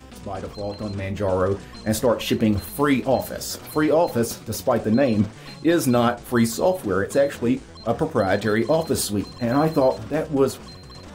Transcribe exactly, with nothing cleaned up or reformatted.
by default on Manjaro and start shipping FreeOffice. FreeOffice, despite the name, is not free software. It's actually a proprietary office suite. And I thought that was